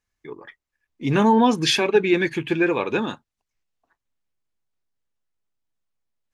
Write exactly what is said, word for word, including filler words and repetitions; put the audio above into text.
diyorlar. İnanılmaz dışarıda bir yemek kültürleri var değil mi?